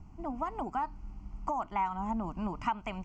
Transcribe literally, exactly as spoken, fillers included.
หนูว่าหนูก็โกรธแล้วนะคะหนูหนูทำเต็ม